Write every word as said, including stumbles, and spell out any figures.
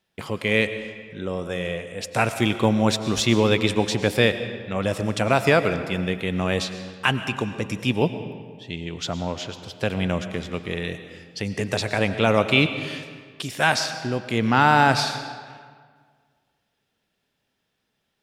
Dijo que lo de Starfield como exclusivo de Xbox y P C no le hace mucha gracia, pero entiende que no es anticompetitivo, si usamos estos términos, que es lo que se intenta sacar en claro aquí. Quizás lo que más